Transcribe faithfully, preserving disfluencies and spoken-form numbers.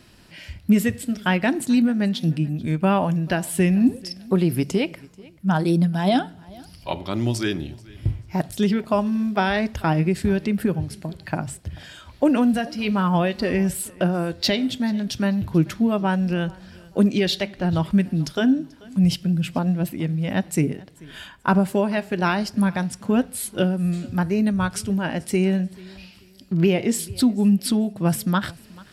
Mir sitzen drei ganz liebe Menschen gegenüber und das sind Uli Wittig, Marlene Meyer, Obran Moseni. Herzlich willkommen bei drei geführt, dem Führungspodcast. Und unser Thema heute ist äh, Change Management, Kulturwandel und ihr steckt da noch mittendrin und ich bin gespannt, was ihr mir erzählt. Aber vorher vielleicht mal ganz kurz, ähm, Marlene, magst du mal erzählen, wer ist Zug um Zug, was macht